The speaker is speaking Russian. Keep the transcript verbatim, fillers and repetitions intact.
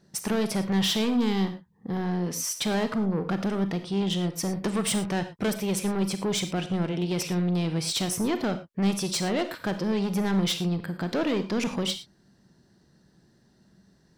строить отношения с человеком, у которого такие же ценности. В общем-то, просто если мой текущий партнер или если у меня его сейчас нету, найти человека, который единомышленника, который тоже хочет